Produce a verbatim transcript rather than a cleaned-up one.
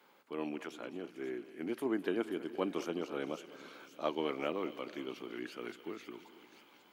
Fueron muchos años. De, en estos veinte años, fíjate cuántos años además ha gobernado el Partido Socialista después, loco.